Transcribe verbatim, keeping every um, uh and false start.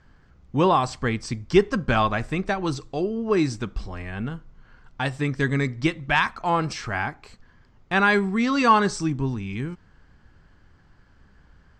Will Ospreay to get the belt. I think that was always the plan. I think they're going to get back on track. And I really honestly believe